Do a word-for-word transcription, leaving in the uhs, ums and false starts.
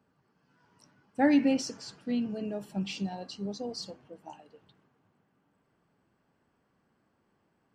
Very basic screen window functionality was also provided.